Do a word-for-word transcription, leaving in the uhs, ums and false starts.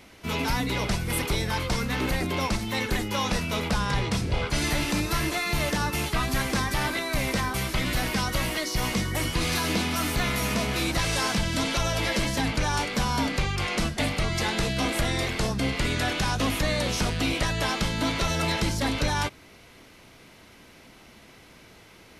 Notario que se queda con el resto del resto del total. En mi bandera busca una calavera, enlazados ellos, escucha mi consejo, pirata, no todo lo que brilla es plata. Escucha mi consejo, libertados ellos, pirata, no todo lo que brilla es plata.